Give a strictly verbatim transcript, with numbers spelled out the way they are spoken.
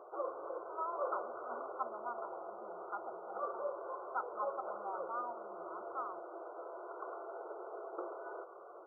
ค่ะที่ทำคำแนะนำอะไรดีๆนะคะเผื่อดิฉันจะไปปรับใช้กับโรงแรมได้อะไรอย่างเงี้ยค่ะ